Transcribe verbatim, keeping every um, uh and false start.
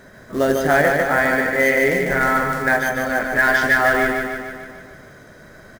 Blood type, I'm A, um, national, nationality